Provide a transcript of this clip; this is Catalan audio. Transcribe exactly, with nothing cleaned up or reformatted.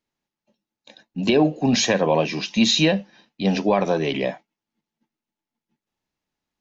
Déu conserva la justícia i ens guarda d'ella.